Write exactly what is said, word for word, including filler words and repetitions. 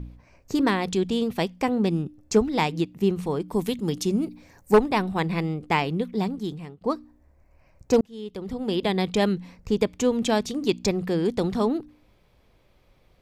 Khi mà Triều Tiên phải căng mình chống lại dịch viêm phổi covid mười chín, vốn đang hoành hành tại nước láng giềng Hàn Quốc. Trong khi Tổng thống Mỹ Donald Trump thì tập trung cho chiến dịch tranh cử Tổng thống.